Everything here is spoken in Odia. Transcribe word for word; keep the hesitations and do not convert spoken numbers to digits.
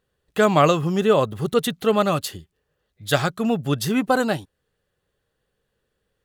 ଚିଲିକା ମାଳଭୂମିରେ ଅଦ୍ଭୁତ ଚିତ୍ରମାନ ଅଛି ଯାହାକୁ ମୁଁ ବୁଝି ବି ପାରେ ନାହିଁ।